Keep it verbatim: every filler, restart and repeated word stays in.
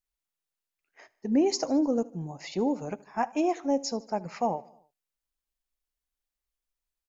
De measte ûngelokken mei fjurwurk ha eachletsel ta gefolch.